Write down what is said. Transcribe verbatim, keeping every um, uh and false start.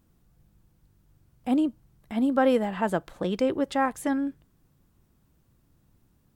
Any anybody that has a play date with Jackson